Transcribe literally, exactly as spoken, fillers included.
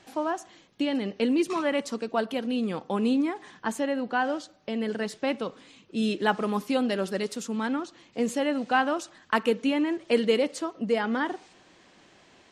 xenófobas tienen el mismo derecho que cualquier niño o niña a ser educados en el respeto y la promoción de los derechos humanos, en ser educados a que tienen el derecho de amar